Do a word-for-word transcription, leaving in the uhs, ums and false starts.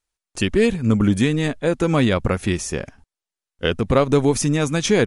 Теперь наблюдение — это моя профессия. Это, правда, вовсе не означает,